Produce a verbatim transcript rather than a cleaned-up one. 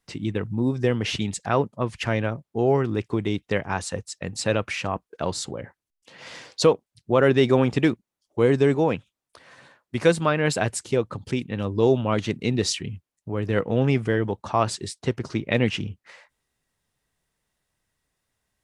to either move their machines out of China or liquidate their assets and set up shop elsewhere. So what are they going to do? Where they're going? Because miners at scale compete in a low margin industry where their only variable cost is typically energy,